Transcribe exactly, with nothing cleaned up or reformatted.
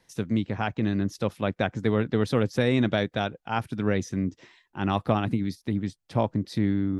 of Mika Häkkinen and stuff like that, because they were they were sort of saying about that after the race, and and Ocon, I think he was he was talking to